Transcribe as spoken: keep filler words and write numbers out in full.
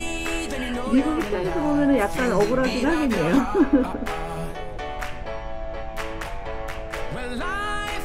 미국 스타일에서 보면 약간 억울하긴 하겠네요.